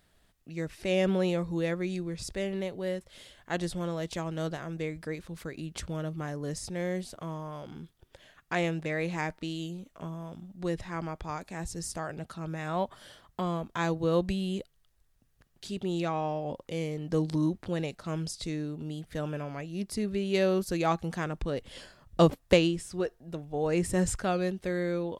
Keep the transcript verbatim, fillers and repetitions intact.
your family or whoever you were spending it with. I just want to let y'all know that I'm very grateful for each one of my listeners. Um, I am very happy um, with how my podcast is starting to come out. Um, I will be keeping y'all in the loop when it comes to me filming on my YouTube videos, so y'all can kind of put a face with the voice that's coming through.